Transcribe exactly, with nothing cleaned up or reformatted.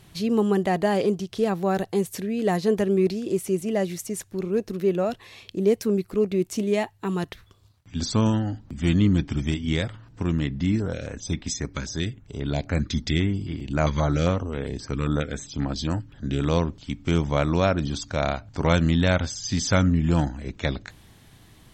J. Mamandada a indiqué avoir instruit la gendarmerie et saisi la justice pour retrouver l'or. Il est au micro de Tilia Amadou. Ils sont venus me trouver hier pour me dire euh, ce qui s'est passé et la quantité et la valeur et selon leur estimation de l'or qui peut valoir jusqu'à trois milliards six cents millions et quelques.